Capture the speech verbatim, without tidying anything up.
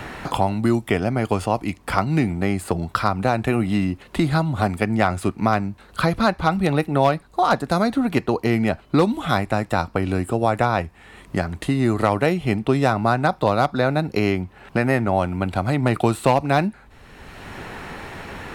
ของบิลเกตและ Microsoft อีกครั้งหนึ่งในสงครามด้านเทคโนโลยีที่ห้ำหั่นกันอย่างสุดมันใครพลาดพลั้งเพียงเล็กน้อยก็อาจจะทำให้ธุรกิจตัวเองเนี่ยล้มหายตายจากไปเลยก็ว่าได้อย่างที่เราได้เห็นตัวอย่างมานับต่อนับแล้วนั่นเองและแน่นอนมันทำให้ Microsoft นั้น